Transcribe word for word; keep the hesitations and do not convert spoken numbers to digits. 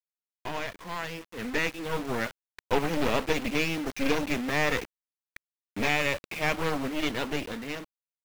all that crying and begging over over him to update the game, but you don't get mad at mad at Cabler when he didn't update a damn